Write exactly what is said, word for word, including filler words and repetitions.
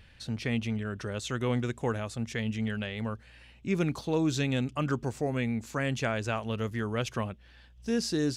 and changing your address, or going to the courthouse and changing your name, or even closing an underperforming franchise outlet of your restaurant. This is